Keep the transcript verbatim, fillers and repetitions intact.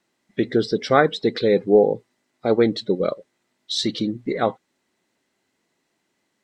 Because the tribes declared war, I went to the well, seeking the alchemist.